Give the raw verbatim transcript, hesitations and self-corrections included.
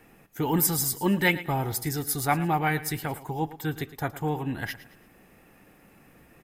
Für uns ist es undenkbar, dass diese Zusammenarbeit sich auf korrupte Diktatoren erstreckt.